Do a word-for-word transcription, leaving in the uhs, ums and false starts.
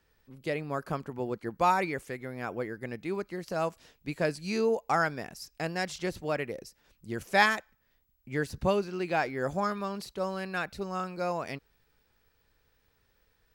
getting more comfortable with your body. You're figuring out what you're going to do with yourself because you are a mess. And that's just what it is. You're fat. You're supposedly got your hormones stolen not too long ago. And